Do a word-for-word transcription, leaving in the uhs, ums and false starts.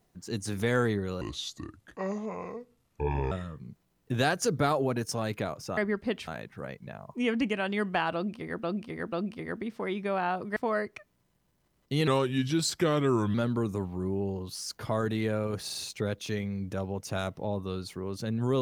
It's, it's very realistic. Uh-huh. Um, that's about what it's like outside. Grab your pitchfork right now. You have to get on your battle gear, battle gear, battle gear before you go out. Fork. You know, you just gotta remember the rules: cardio, stretching, double tap, all those rules, and really.